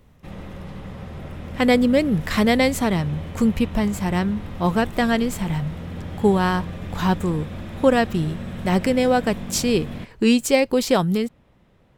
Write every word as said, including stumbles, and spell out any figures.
하나님은 가난한 사람, 궁핍한 사람, 억압당하는 사람, 고아, 과부, 호라비, 나그네와 같이 의지할 곳이 없는